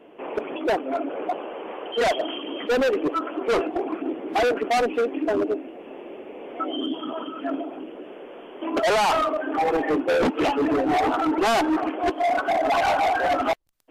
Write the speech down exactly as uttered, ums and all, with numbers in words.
Şurada. Şöyle bir şey. Dur. Hayır, kıparım şey çıkarmadım. Allah. Ne?